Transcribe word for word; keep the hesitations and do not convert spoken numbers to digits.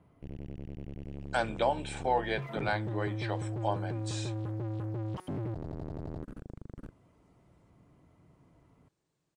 And don't forget the language of omens.